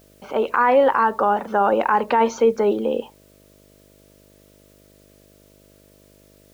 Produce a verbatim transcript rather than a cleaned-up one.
ei ail-agor ddoe ar gais ei deulu.